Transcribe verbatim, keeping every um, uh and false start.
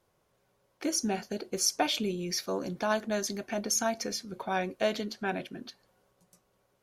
This method is especially useful in diagnosing appendicitis requiring urgent management.